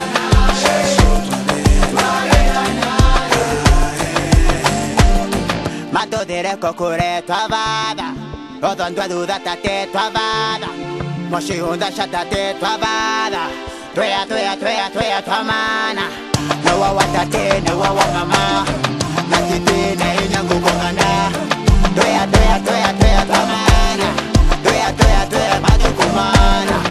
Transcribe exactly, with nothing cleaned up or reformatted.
Mato direko kure twavada Odondwa duda tate twavada Moshi hunda shatate twavada Twea twea twea twea twamana Nawa watate nawa wa mama Nakite na inyangu kongana Twea twea twea twea twamana Twea twea twea majukumana